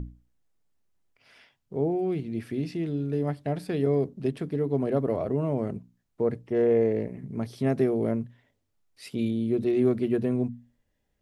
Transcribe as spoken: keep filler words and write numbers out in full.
Uy, difícil de imaginarse. Yo, de hecho, quiero como ir a probar uno, weón. Porque imagínate, weón, si yo te digo que yo tengo un